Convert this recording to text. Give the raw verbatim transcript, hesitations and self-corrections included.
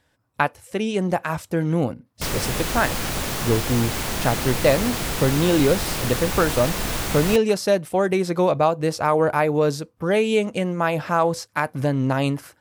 at three in the afternoon, specific time. Go to chapter ten, Cornelius, a different person. Cornelius said, four days ago about this hour, I was praying in my house at the ninth